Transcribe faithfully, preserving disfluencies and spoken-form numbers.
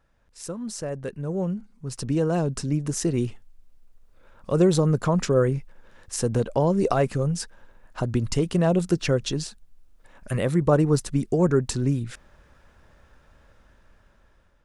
Some said that no one was to be allowed to leave the city. Others, on the contrary, said that all the icons had been taken out of the churches and everybody was to be ordered to leave.